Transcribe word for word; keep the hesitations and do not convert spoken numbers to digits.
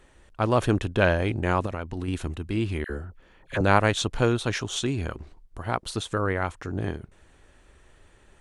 I love him today, now that I believe him to be here, and that I suppose I shall see him, perhaps this very afternoon.